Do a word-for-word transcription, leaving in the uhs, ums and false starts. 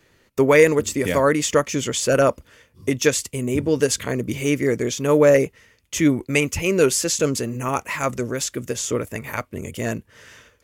The way in which the authority yeah. structures are set up, it just enable this kind of behavior. There's no way to maintain those systems and not have the risk of this sort of thing happening again.